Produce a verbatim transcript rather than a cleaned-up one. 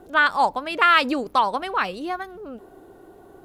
ลาออกก็ไม่ได้อยู่ต่อก็ไม่ไหวเฮียมัน